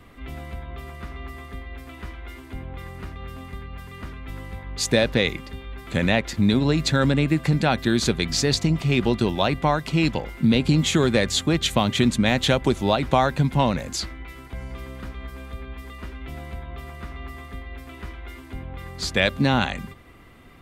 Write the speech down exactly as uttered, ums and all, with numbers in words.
Step eight. Connect newly terminated conductors of existing cable to light bar cable, making sure that switch functions match up with light bar components. Step nine.